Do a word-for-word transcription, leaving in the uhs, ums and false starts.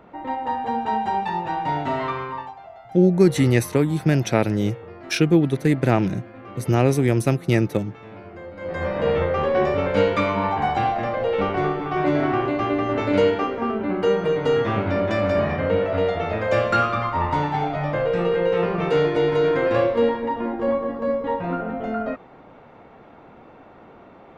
Po pół godzinie srogich męczarni przybył do tej bramy. Znalazł ją zamkniętą.